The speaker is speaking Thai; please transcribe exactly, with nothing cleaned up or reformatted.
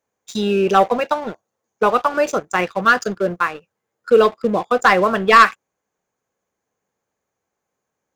ทีเราก็ไม่ต้องเราก็ต้องไม่สนใจเขามากจนเกินไปคือเราคือหมอเข้าใจว่ามันยาก